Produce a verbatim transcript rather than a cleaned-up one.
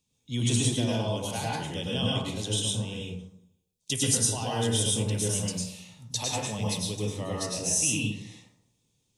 you would just do that all in one factory, but no, because there's so many different suppliers, there's so many different touch points with regards to that seed.